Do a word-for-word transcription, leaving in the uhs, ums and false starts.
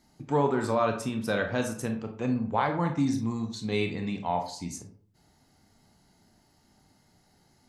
Bro, there's a lot of teams that are hesitant, but then why weren't these moves made in the offseason?